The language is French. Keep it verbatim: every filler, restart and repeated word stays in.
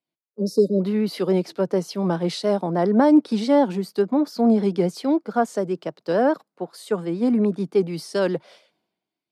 On s'est rendu sur une exploitation maraîchère en Allemagne qui gère justement son irrigation grâce à des capteurs pour surveiller l'humidité du sol.